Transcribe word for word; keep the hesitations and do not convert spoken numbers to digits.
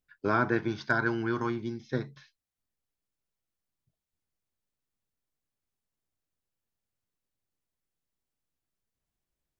Lá devem estar a um euro e vinte e sete.